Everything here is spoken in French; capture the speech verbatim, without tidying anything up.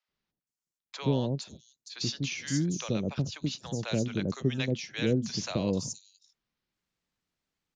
Torenth se situe dans la partie occidentale de la commune actuelle de Saor.